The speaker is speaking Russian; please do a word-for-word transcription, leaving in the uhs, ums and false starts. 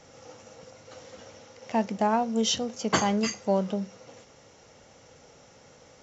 когда вышел титаник воду